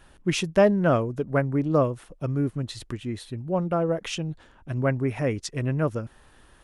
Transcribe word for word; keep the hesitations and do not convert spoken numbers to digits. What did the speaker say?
We should then know that when we love, a movement is produced in one direction, and when we hate, in another.